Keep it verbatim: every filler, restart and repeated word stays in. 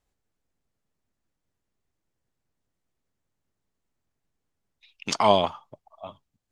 اه. آه.